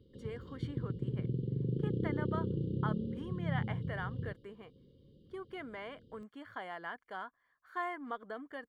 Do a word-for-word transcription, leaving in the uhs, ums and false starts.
مجھے خوشی ہوتی ہے کہ طلبہ اب بھی میرا احترام کرتے ہیں کیونکہ میں ان کے خیالات کا خیر مقدم کرتا